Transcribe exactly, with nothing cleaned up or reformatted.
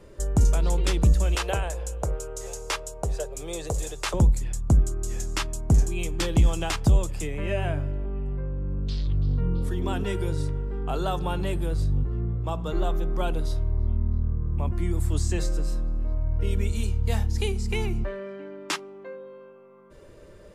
I know baby twenty-nine. It's like the music do the talking. We ain't really on that talking, yeah. Free my niggas, I love my niggas, my beloved brothers, my beautiful sisters. B B E, yeah, ski, ski.